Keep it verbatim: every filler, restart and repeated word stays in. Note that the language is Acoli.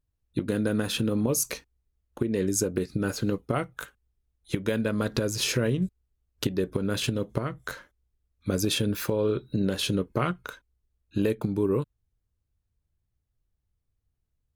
Uganda National Mosque, Queen Elizabeth National Park, Uganda Martyrs Shrine, Kidepo National Park, Musician Fall National Park, Lake Mburo,